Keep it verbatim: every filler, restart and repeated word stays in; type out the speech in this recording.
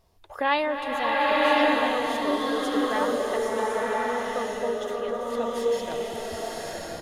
Prior to that, the ground has not proposed field subsystem.